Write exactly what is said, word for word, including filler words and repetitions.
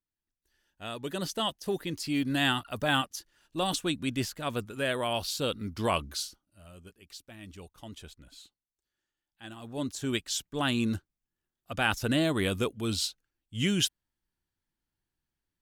Uh, we're going to start talking to you now about, last week we discovered that there are certain drugs uh, that expand your consciousness. And I want to explain about an area that was used